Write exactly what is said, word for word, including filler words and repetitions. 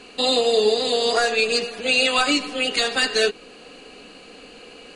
بإثمي وإثمك فتكون